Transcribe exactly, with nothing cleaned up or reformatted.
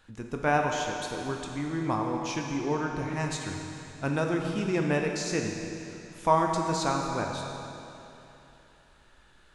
that the battleships that were to be remodeled should be ordered to Hastern, another Heliometic city, far to the southwest.